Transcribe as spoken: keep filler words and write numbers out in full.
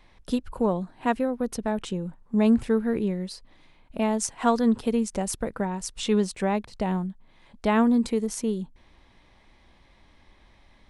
"Keep cool, have your wits about you," rang through her ears, as, held in Kitty's desperate grasp, she was dragged down, down into the sea.